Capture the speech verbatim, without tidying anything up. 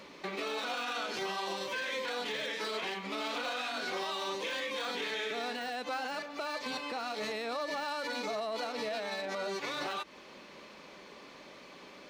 Je n'ai pas la petite carrée au bras du bord d'arrière.